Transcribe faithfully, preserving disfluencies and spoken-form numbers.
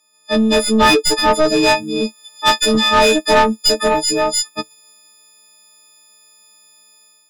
Ynydd maint y cafodd ei eni, ac yn rhai grant y gofio.